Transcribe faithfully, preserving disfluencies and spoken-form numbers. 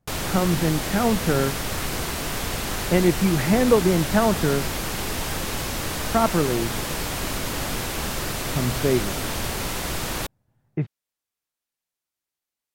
comes encounter, and if you handle the encounter properly, comes favor.